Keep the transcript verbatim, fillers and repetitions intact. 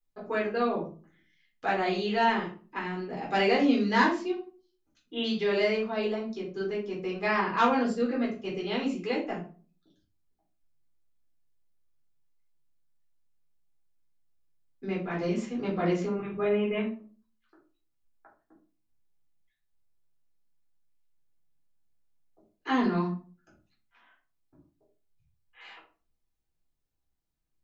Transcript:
acuerdo para ir a a anda para ir al gimnasio, y yo le dejo ahí la inquietud de que tenga ah, bueno, sí, digo que me que tenía bicicleta. Me parece, me parece muy buena idea. Ah, no.